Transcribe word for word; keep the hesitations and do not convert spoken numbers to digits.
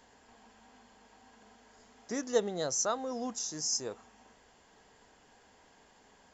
ты для меня самый лучший из всех